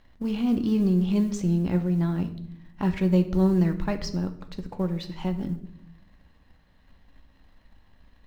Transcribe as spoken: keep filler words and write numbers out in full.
We had evening hymn singing every night after they'd blown their pipe smoke to the quarters of heaven.